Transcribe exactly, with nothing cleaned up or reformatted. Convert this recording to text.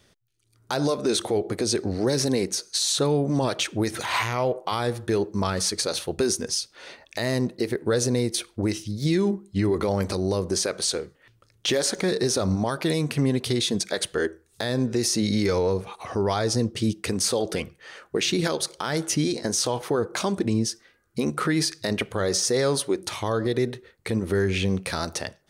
I love this quote because it resonates so much with how I've built my successful business. And if it resonates with you, you are going to love this episode. Jessica is a marketing communications expert and the C E O of Horizon Peak Consulting, where she helps I T and software companies increase enterprise sales with targeted conversion content.